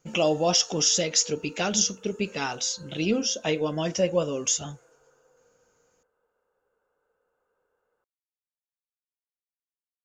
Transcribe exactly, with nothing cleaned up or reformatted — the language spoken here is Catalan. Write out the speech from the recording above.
Inclou boscos secs tropicals o subtropicals, rius, aiguamolls d'aigua dolça.